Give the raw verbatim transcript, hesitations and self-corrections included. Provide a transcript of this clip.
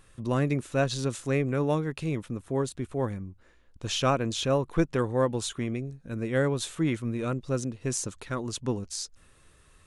Blinding flashes of flame no longer came from the forest before him. The shot and shell quit their horrible screaming, and the air was free from the unpleasant hiss of countless bullets.